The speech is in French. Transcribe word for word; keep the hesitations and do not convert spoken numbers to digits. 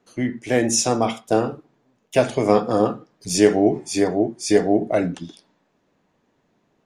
Rue Plaine Saint-Martin, quatre-vingt-un, zéro zéro zéro Albi